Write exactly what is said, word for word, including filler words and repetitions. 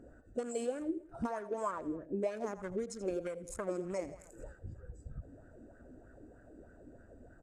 Indian, Hawaii may have originated from myth.